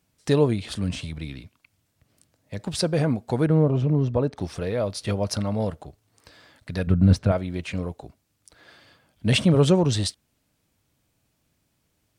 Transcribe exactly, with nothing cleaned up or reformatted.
stylových slunečních brýlí. Jakub se během covidu rozhodnul zbalit kufry a odstěhovat se na Mahorku, kde dodnes tráví většinu roku. V dnešním rozhovoru zjistí,